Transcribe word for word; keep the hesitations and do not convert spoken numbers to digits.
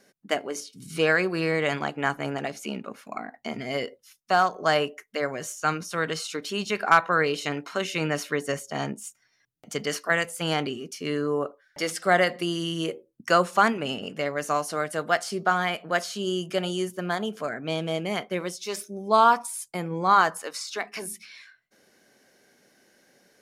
that was very weird and like nothing that I've seen before. And it felt like there was some sort of strategic operation pushing this resistance to discredit Sandy, to discredit the GoFundMe. There was all sorts of what she buy, what's she going to use the money for? Meh, meh, meh. There was just lots and lots of strength because